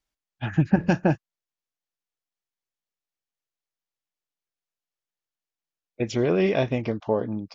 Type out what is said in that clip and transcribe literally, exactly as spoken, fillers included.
It's really, I think, important.